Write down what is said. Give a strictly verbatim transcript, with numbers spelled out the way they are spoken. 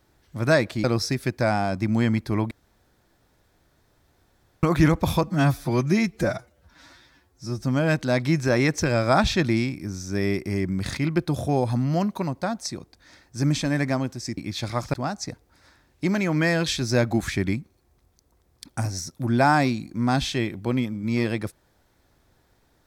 ודאי, כי להוסיף את הדימוי המיתולוגי. מיתולוגי לא פחות מאפרודיטה. זאת אומרת, להגיד זה היצר הרע שלי, זה אה, מכיל בתוכו המון קונוטציות. זה משנה לגמרי את הסיטואציה. שכחת הסיטואציה. אם אני אומר שזה הגוף שלי, אז אולי מה ש... בוא נהיה רגע...